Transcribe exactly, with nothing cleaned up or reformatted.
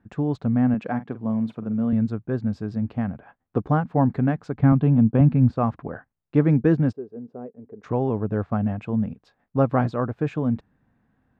tools to manage active loans for the millions of businesses in Canada. The platform connects accounting and banking software, giving businesses insight and control over their financial needs. Leverise artificial intelligence